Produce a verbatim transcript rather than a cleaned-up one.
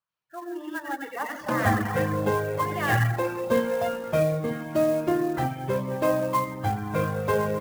Pรุ่งนี้มันวันหยุดราชการ